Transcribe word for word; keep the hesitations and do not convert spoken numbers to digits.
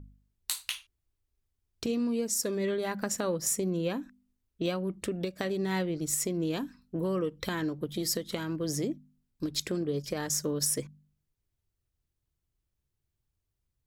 Ttiimu y'essomero lya Kasawo Senior yawuttudde Kalinaabiri Senior ggoolo ttaano ku kiiso kya mbuzi mu kitundu ekyasoose.